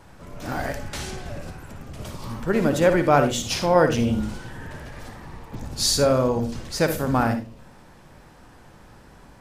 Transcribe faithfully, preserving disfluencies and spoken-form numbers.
Alright. Pretty much everybody's charging. So, except for my